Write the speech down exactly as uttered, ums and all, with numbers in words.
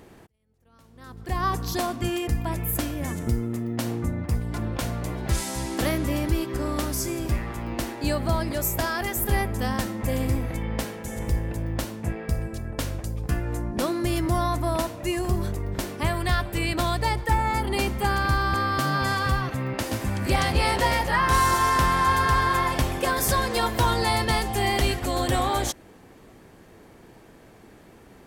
Dentro a un abbraccio di pazzia, prendimi così, io voglio stare stretta a te. Non mi muovo più, è un attimo d'eternità. Vieni e vedrai che un sogno follemente riconosci.